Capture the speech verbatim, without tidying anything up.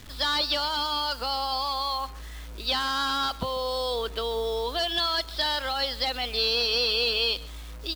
Ra його я буду гнуться рой землі.